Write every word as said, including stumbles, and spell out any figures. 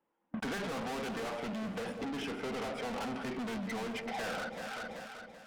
Dritter wurde der für die Westindische Föderation antretende George Kerr.